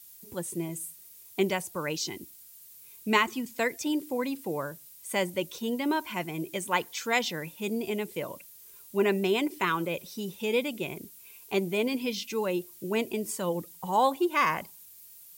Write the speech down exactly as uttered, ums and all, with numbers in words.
hopelessness, and desperation. Matthew thirteen forty-four says the kingdom of heaven is like treasure hidden in a field. When a man found it, he hid it again, and then in his joy went and sold all he had